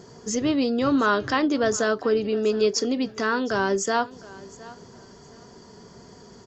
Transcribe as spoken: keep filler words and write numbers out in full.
b'ibinyoma kandi bazakora ibimenyetso n'ibitangaza